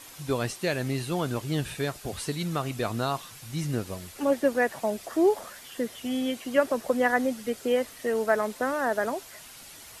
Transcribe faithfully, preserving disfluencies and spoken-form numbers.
De rester à la maison à ne rien faire pour Céline Marie Bernard, dix-neuf ans. Moi, je devrais être en cours. Je suis étudiante en première année du B T S au Valentin, à Valence.